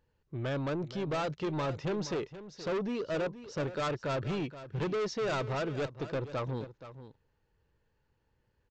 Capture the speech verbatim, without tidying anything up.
मैं मन की बात के माध्यम से सऊदी अरब सरकार का भी हृदय से आभार व्यक्त करता हूं।